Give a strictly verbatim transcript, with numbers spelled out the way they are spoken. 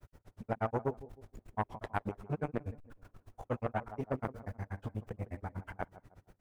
แล้วขอถามอีกเรื่องหนึ่งคนรักที่กำลังแต่งงานช่วงนี้เป็นยังไงบ้างครับ